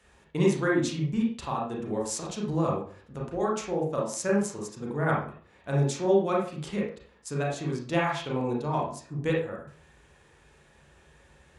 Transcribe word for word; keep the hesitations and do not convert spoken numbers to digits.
In his rage, he beat Todd the dwarf such a blow that the poor troll fell senseless to the ground, and the troll wife he kicked so that she was dashed among the dogs, who bit her.